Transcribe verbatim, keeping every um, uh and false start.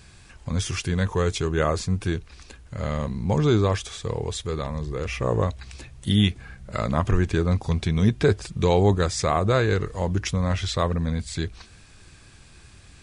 one suštine koja će objasniti možda i zašto se ovo sve danas dešava i napraviti jedan kontinuitet do ovoga sada, jer obično naši savremenici